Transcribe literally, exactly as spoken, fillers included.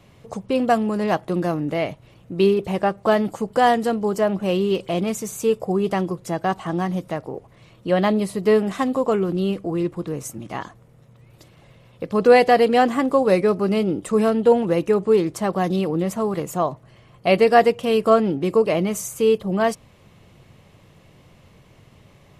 국빈 방문을 앞둔 가운데 미 백악관 국가안전보장회의 엔에스씨 고위 당국자가 방한했다고 연합뉴스 등 한국 언론이 오일 보도했습니다. 보도에 따르면 한국 외교부는 조현동 외교부 일 차관이 오늘 서울에서 에드가드 케이건 미국 엔에스씨 동아